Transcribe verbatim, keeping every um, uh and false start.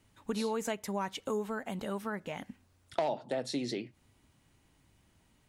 would you always like to watch over and over again? Oh, that's easy.